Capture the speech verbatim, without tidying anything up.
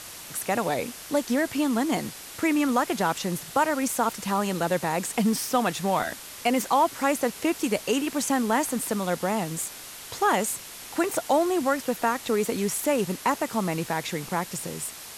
getaway, like European linen, premium luggage options, buttery soft Italian leather bags, and so much more. And is all priced at fifty to eighty percent less than similar brands. Plus, Quince only works with factories that use safe and ethical manufacturing practices.